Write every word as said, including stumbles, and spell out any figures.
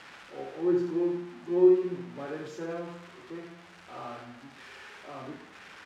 or always grow, growing by themselves, okay? Uh, uh,